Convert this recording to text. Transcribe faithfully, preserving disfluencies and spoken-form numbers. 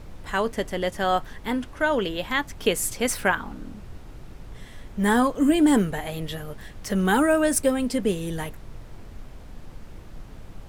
pouted a little, and Crowley had kissed his frown. "Now remember, Angel, tomorrow is going to be like